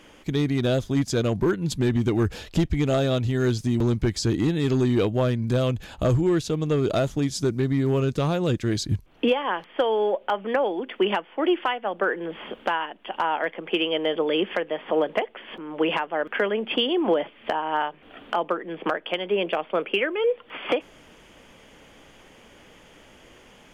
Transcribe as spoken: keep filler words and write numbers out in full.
Canadian athletes and Albertans maybe that we're keeping an eye on here as the Olympics in Italy wind down. Uh, who are some of the athletes that maybe you wanted to highlight, Tracy? Yeah, so of note, we have forty-five Albertans that uh, are competing in Italy for this Olympics. We have our curling team with uh, Albertans Mark Kennedy and Jocelyn Peterman. Six